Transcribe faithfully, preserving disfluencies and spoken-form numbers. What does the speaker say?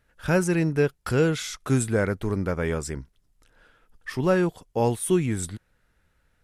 Хәзер инде кыш, көзләре турында да языйм. Шулай ук алсу йөзле,